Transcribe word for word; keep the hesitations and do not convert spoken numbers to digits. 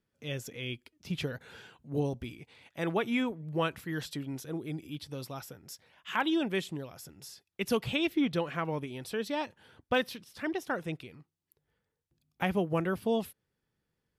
as a teacher will be, and what you want for your students in, in each of those lessons. How do you envision your lessons? It's okay if you don't have all the answers yet, but it's, it's time to start thinking. I have a wonderful